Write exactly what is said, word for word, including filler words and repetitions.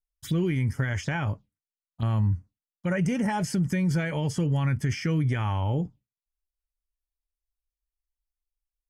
fluey and crashed out. Um, but I did have some things I also wanted to show y'all.